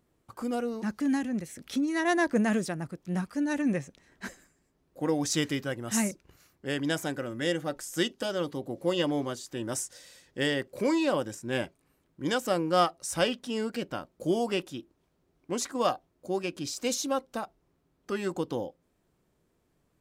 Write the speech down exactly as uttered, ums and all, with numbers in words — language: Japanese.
なくなるなくなるんです。気にならなくなるじゃなくてなくなるんですこれを教えていただきます、はい。えー、皆さんからのメールファックスツイッターでの投稿今夜もお待ちしています。えー、今夜はですね皆さんが最近受けた攻撃もしくは攻撃してしまったということを